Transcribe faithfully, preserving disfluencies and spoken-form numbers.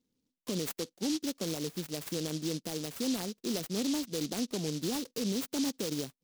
Con esto cumple con la legislación ambiental nacional y las normas del Banco Mundial en esta materia.